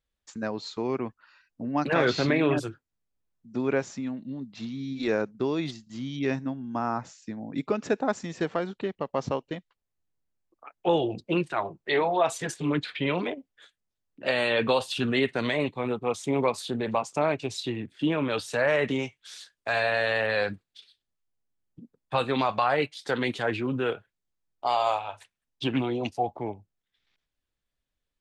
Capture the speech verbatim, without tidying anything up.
né, o soro, uma Não, eu também caixinha uso. dura assim um, um dia, dois dias no máximo. E quando você tá assim, você faz o quê para passar o tempo? Ou, então, eu assisto muito filme, é, gosto de ler também, quando eu tô assim, eu gosto de ler bastante, assistir filme ou série, é, fazer uma bike também que ajuda a diminuir um pouco